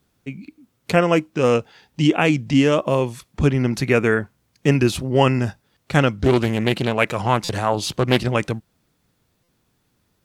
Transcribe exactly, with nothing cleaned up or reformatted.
kind of like the the idea of putting them together in this one kind of building and making it like a haunted house, but making it like the